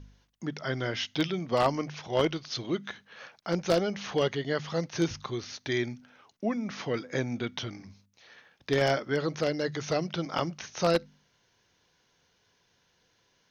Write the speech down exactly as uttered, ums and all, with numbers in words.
mit einer stillen, warmen Freude zurück an seinen Vorgänger Franziskus, den Unvollendeten, der während seiner gesamten Amtszeit